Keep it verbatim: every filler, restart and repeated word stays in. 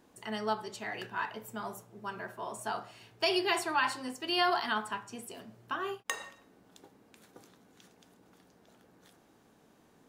And I love the charity pot. It smells wonderful. So thank you guys for watching this video, and I'll talk to you soon. Bye.